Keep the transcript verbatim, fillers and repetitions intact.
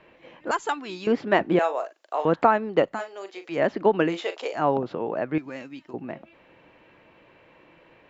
Last time we use map, yeah, what? Our time, that time no G P S. Go Malaysia, K L also. Everywhere we go map.